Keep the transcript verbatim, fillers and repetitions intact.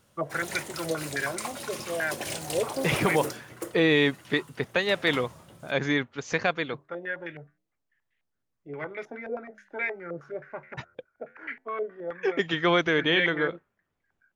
Con frente así como liberando, o sea, como ojo, Es como pelo, eh, pe- pestaña pelo, es decir, ceja pelo. pestaña pelo. Igual no sería tan extraño, o sea, oye, anda, Es que como te verías, tendría que loco. ver.